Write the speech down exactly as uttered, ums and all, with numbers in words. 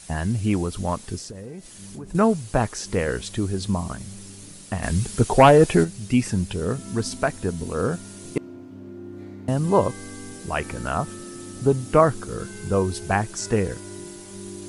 and he was wont to say, with no backstairs to his mind, and the quieter, decenter, respectabler, and look, like enough, the darker those backstairs.